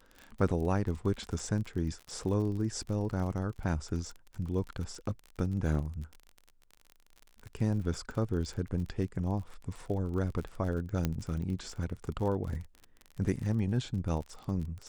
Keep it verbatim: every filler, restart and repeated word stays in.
by the light of which the sentries slowly spelled out our passes and looked us up and down. The canvas covers had been taken off the four rapid-fire guns on each side of the doorway, and the ammunition belts hung